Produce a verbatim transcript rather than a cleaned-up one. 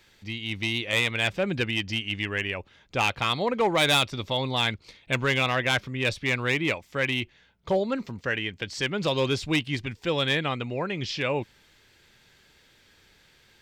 D E V, A M and F M, and W D E V radio dot com. I want to go right out to the phone line and bring on our guy from E S P N Radio, Freddie Coleman from Freddie and Fitzsimmons, although this week he's been filling in on the morning show.